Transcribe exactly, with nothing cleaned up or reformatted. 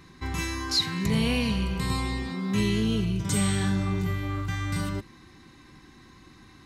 to lay me down.